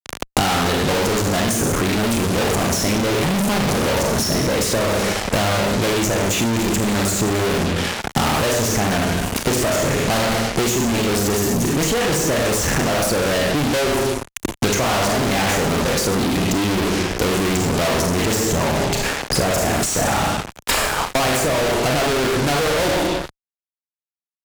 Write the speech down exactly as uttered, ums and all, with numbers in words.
Um, both those events, the pre-lunch were both on the same day, and the finals were both on the same day. So the ladies had to choose between those two, and uh, that's just kind of, it's frustrating. Like, they should make those decisions. They should have set those up so that we both the trials and the actual Olympics, so that you can do those regional levels, and they just don't. So that's kind of sad. Alright, so another, another, oh,